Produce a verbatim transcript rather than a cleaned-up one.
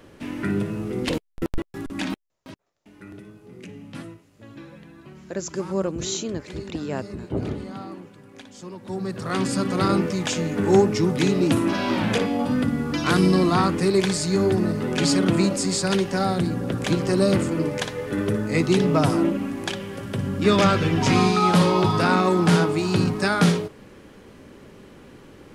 Разговор о мужчинах неприятно. Sono come transatlantici o giù di lì. Hanno la televisione, i servizi sanitari, il telefono ed il bar. Io vado in giro da una vita